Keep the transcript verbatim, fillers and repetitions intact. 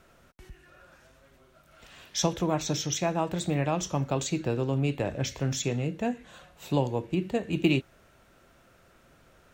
Sol trobar-se associada a altres minerals com calcita, dolomita, estroncionita, flogopita i pirita.